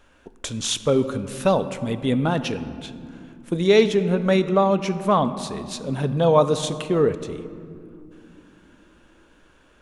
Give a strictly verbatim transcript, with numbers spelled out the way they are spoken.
What and spoke and felt may be imagined, for the agent had made large advances and had no other security.